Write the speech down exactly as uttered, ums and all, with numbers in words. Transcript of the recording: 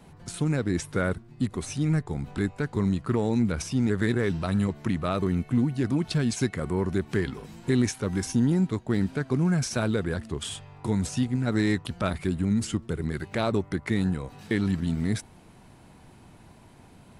Zona de estar y cocina completa con microondas y nevera. El baño privado incluye ducha y secador de pelo. El establecimiento cuenta con una sala de actos, consigna de equipaje y un supermercado pequeño. El living es